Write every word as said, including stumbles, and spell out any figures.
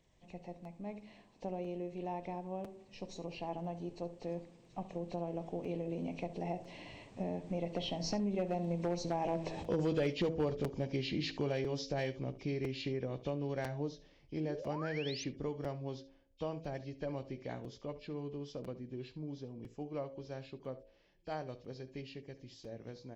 Kedhetnek meg a talaj élő világával, sokszorosára nagyított apró talajlakó élőlényeket lehet méretesen szemügyre venni, borzvárat. Óvodai csoportoknak és iskolai osztályoknak kérésére a tanórához, illetve a nevelési programhoz, tantárgyi tematikához kapcsolódó szabadidős múzeumi foglalkozásokat, tárlatvezetéseket is szerveznek.